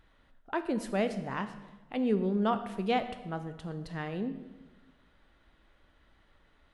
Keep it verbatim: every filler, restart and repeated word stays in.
I can swear to that, and you will not forget, Mother Tontaine.